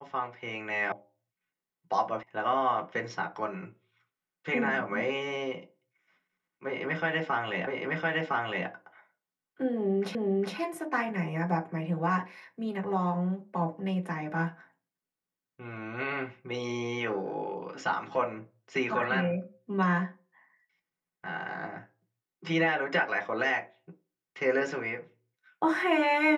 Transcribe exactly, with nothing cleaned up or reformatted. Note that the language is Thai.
ฟังเพลงแนวป๊อปอะแล้วก็เป็นสากลเพลงอืไทยผมไม่มไม่ไม่ค่อยได้ฟังเลยอะไม่ไม่ค่อยได้ฟังเลยอะอืมเช่นสไตล์ไหนอะแบบหมายถึงว่ามีนักร้องป๊อปในใจปะอืมมีอยู่สามคนสี่โอเคคนลั่นมาอ่าพี่น่ารู้จักแหละคนแรก Taylor Swift โอเค